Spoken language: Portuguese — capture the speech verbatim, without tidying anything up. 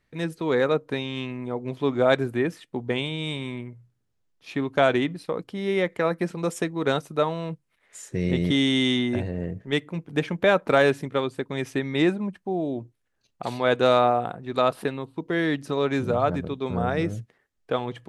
Venezuela tem alguns lugares desses, tipo, bem estilo Caribe, só que aquela questão da segurança dá um meio Sei. que É, meio que um- deixa um pé atrás assim para você conhecer mesmo, tipo, a moeda de lá sendo super desvalorizada e tudo mais. aham. Então, tipo,